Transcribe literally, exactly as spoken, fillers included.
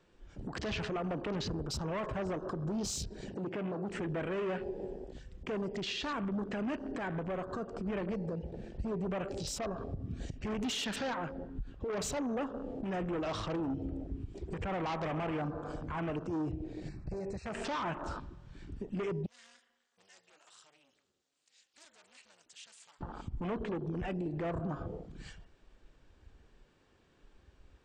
واكتشف الأنبا أنطونيوس ان بصلوات هذا القديس اللي كان موجود في البرية كانت الشعب متمتع ببركات كبيرة جدا. هي دي بركة الصلاة، هي دي الشفاعة. هو صلى من أجل الآخرين. يا ترى العذراء مريم عملت إيه؟ هي تشفعت لابنها من أجل الآخرين. نقدر نحن نتشفع ونطلب من أجل جارنا